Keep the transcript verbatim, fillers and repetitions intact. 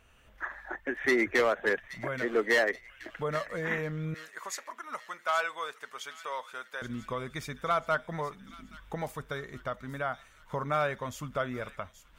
Sí, ¿qué va a hacer? Bueno, es lo que hay. Bueno, eh, José, ¿por qué no nos cuenta algo de este proyecto geotérmico? ¿De qué se trata? ¿Cómo, cómo fue esta, esta primera jornada de consulta abierta?